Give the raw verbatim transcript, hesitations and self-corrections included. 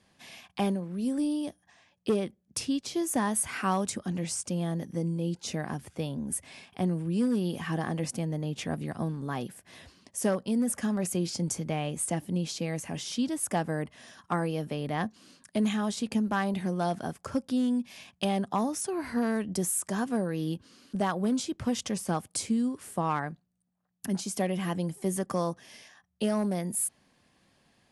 And really, it teaches us how to understand the nature of things and really how to understand the nature of your own life. So in this conversation today, Stephanie shares how she discovered Ayurveda and how she combined her love of cooking and also her discovery that when she pushed herself too far and she started having physical ailments,